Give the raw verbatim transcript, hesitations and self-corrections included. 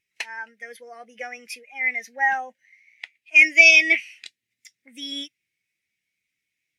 Um, those will all be going to Aaron as well. And then the